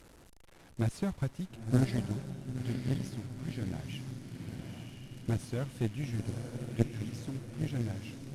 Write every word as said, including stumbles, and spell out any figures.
Ma sœur pratique un judo depuis son plus jeune âge. Ma sœur fait du judo depuis son plus jeune âge.